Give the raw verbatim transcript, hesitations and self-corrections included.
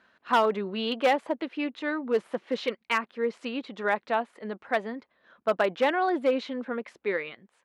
How do we guess at the future with sufficient accuracy to direct us in the present, but by generalization from experience?